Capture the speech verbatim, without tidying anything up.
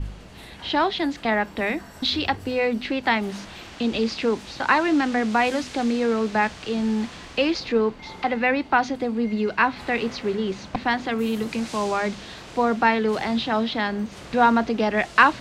Xiao Shen's character, she appeared three times in Ace Troops. So I remember Bailu's cameo role back in Ace Troops had a very positive review after its release. Fans are really looking forward for Bailu and Xiao Shen's drama together after